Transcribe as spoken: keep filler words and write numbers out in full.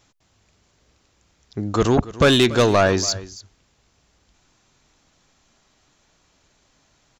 группа лигалайз